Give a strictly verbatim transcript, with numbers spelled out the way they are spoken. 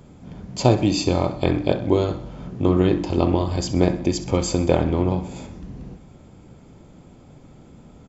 Cai Bixia and Edwy Lyonet Talma has Met This Person that I know of